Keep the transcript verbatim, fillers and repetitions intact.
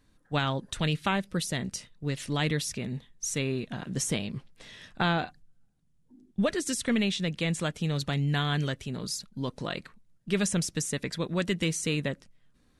while twenty-five percent with lighter skin say uh, the same. Uh, what does discrimination against Latinos by non-Latinos look like? Give us some specifics. What, what did they say that